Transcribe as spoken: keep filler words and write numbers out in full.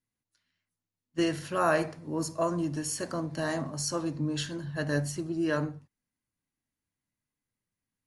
The flight was only the second time a Soviet mission had a civilian